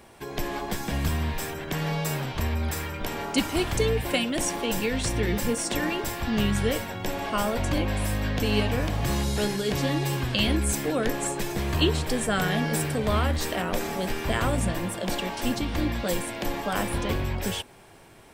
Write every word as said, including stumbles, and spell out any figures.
Depicting famous figures through history, music, politics, theater, religion, and sports, each design is collaged out with thousands of strategically placed plastic push